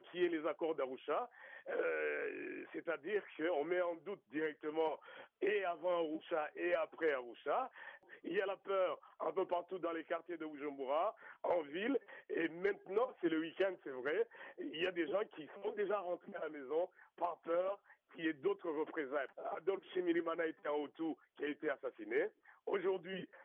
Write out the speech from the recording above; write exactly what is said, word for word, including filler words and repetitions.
qui est les accords d'Arusha, euh, c'est-à-dire qu'on met en doute directement et avant Arusha et après Arusha. Il y a la peur un peu partout dans les quartiers de Bujumbura, en ville, et maintenant, c'est le week-end, c'est vrai, il y a des gens qui sont déjà rentrés à la maison par peur qu'il y ait d'autres représailles. Adolphe Nshimirimana était un Hutu qui a été assassiné. Aujourd'hui,